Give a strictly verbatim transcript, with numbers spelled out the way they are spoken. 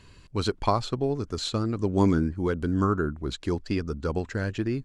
Was it possible that the son of the woman who had been murdered was guilty of the double tragedy?